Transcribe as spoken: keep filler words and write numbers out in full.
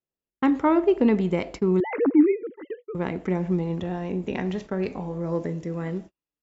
I'm probably gonna be that too, like, like production manager or anything. I'm just probably all rolled into one.